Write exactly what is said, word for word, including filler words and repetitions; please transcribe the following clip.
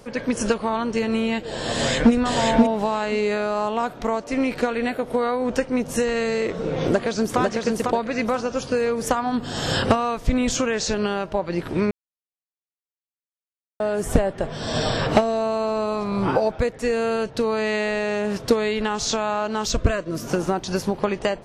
Utakmica da Holandija nije nimalo ovaj, lak protivnik, ali nekako je ove utakmice, da kažem, slađe kad se pobedi, baš zato što je u samom uh, finišu rešen pobednik uh, seta. Uh, opet uh, to je, to je i naša, naša prednost, znači da smo kvalitetni.